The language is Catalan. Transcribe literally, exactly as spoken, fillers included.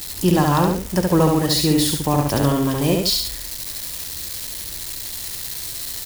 i legal de col·laboració i suport en el maneig